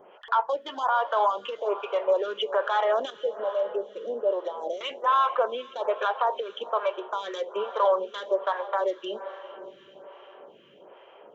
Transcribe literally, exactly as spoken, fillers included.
Apoi demarată o anchetă epidemiologică care în acest moment este în derulare. Dacă mi s-a deplasat o echipă medicală dintr-o unitate sanitară din